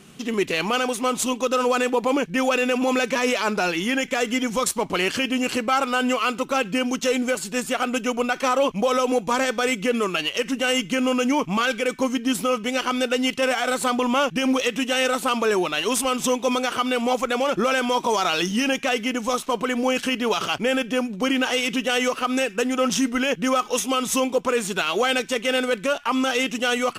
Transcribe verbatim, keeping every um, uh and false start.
légitimité maanaam Ousmane Sonko doon wane boppam di wane ne moom la gaa yi àndal yéen kaay gi di Vox Populi xëy di ñu xibaar naan ñu en tout cas démb ca université Cheikh Anta Diop bu Ndakaaru mbooloo mu bare bari génnoon nañu étudiants yi génnoon nañu malgré covid dix-neuf bi nga xam ne dañuy tere ay rassemblement démb étudiants yi rassemblé wu nañ Ousmane Sonko ma nga xam ne moo fa demoon loolee moo ko waral yéen kaay gi di Vox Populi mooy xëy di wax nee na démb bëri na ay étudiants yoo xam ne dañu doon jubilé di wax Ousmane Sonko président waaye nag ca geneen wet ga am na ay étudiants yoo